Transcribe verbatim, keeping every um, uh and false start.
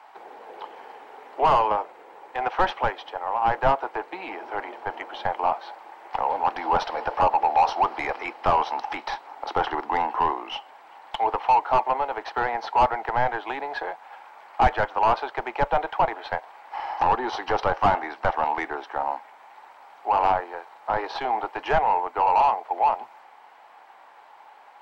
Well, uh, in the first place, General, I doubt that there'd be a thirty to fifty percent loss. Oh, and what do you estimate the probable loss would be at eight thousand feet, especially with green crews? With a full complement of experienced squadron commanders leading, sir, I judge the losses could be kept under twenty percent. Where do you suggest I find these veteran leaders, Colonel? Well, I, uh, I assumed that the General would go along, for one.